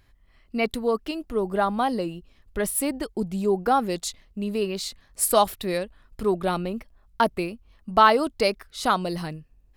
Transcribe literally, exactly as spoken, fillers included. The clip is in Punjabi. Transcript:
ਨੈੱਟਵਰਕਿੰਗ ਪ੍ਰੋਗਰਾਮਾਂ ਲਈ ਪ੍ਰਸਿੱਧ ਉਦਯੋਗਾਂ ਵਿੱਚ ਨਿਵੇਸ਼, ਸਾਫਟਵੇਅਰ, ਪ੍ਰੋਗਰਾਮਿੰਗ ਅਤੇ ਬਾਇਓਟੈਕ ਸ਼ਾਮਲ ਹਨ।